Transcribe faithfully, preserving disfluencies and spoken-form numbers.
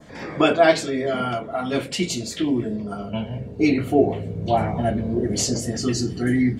But actually, uh, I left teaching school in uh, mm-hmm. eighty-four. Wow. And I've been ever since then. So it's thirty,